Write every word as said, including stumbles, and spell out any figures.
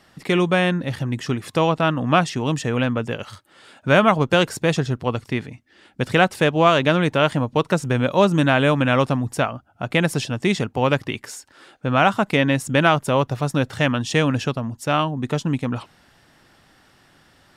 נתקלו בהן, איך הם ניגשו לפתור אותן, ומה השיעורים שהיו להם בדרך. והיום אנחנו בפרק ספיישל של פרודקטיבי. בתחילת פברואר הגענו להתארח עם הפודקאסט במעוז מנהלי ומנהלות המוצר, הכנס השנתי של פרודקט איקס. במהלך הכנס, בין ההרצאות, תפסנו אתכם, אנשי ונשות המוצר, וביקשנו מכם לח...